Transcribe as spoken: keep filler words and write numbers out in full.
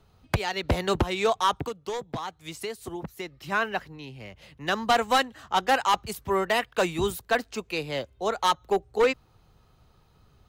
प्यारे बहनों भाइयों, आपको दो बात विशेष रूप से ध्यान रखनी है। नंबर वन, अगर आप इस प्रोडक्ट का यूज कर चुके हैं और आपको कोई